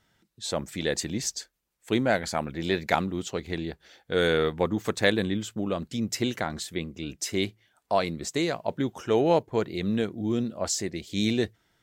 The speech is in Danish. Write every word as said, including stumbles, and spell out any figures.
som filatelist, frimærkesamler, det er lidt et gammelt udtryk, Helge, øh, hvor du fortalte en lille smule om din tilgangsvinkel til at investere og blive klogere på et emne, uden at sætte hele